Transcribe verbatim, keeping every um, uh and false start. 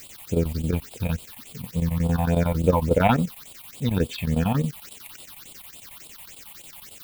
Dobra. I lecimy.